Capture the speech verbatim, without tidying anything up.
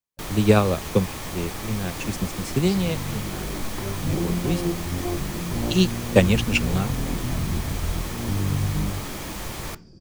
влияла в том числе и на численность населения, и на его жизнь, и, конечно же, на